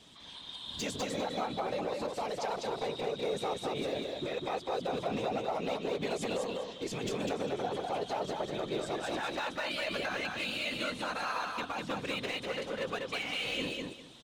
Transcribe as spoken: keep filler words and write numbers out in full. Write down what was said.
जिस जिस मकान भाड़े में सब साढ़े चार चार रुपए के हिसाब से ही है। मेरे पास पास दस बंदी का मकान नहीं नहीं बिना सिलो इसमें जो नजर लग रहा है साढ़े चार से पाँच के हिसाब से। आकाश भाई ये बताएं कि ये जो सारा आपके पास जो ब्रीड है छोटे छोटे बच्चे हैं